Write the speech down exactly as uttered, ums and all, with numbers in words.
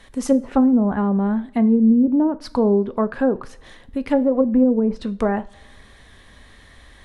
This is final, Alma, and you need not scold or coax, because it would be a waste of breath.